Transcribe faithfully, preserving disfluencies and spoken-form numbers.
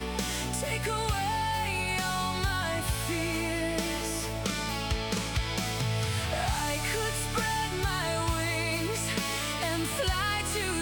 Take away all my fears. I could spread my wings and fly to